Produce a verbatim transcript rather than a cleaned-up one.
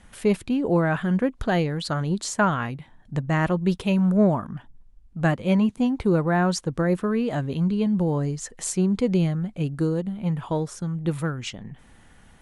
fifty or a hundred players on each side, the battle became warm, but anything to arouse the bravery of Indian boys seemed to them a good and wholesome diversion.